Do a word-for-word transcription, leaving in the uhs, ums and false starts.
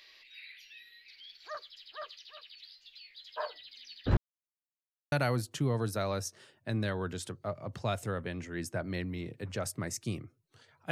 That I was too overzealous, and there were just a, a plethora of injuries that made me adjust my scheme.